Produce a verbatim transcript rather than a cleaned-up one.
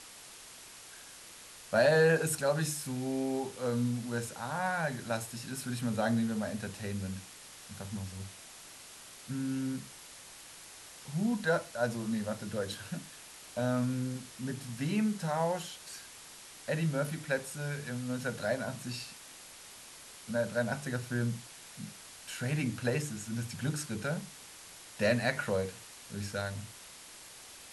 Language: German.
Weil es, glaube ich, so ähm, U S A-lastig ist, würde ich mal sagen, nehmen wir mal Entertainment. Einfach mal so. Mm, who da, also, nee, warte, Deutsch. Ähm, mit wem tauscht Eddie Murphy Plätze im neunzehnhundertdreiundachtzig, ne, dreiundachtziger Film Trading Places? Sind das die Glücksritter? Dan Aykroyd, würde ich sagen.